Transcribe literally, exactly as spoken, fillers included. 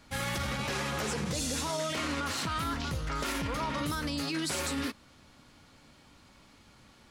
There's a big hole in my heart where all the money used to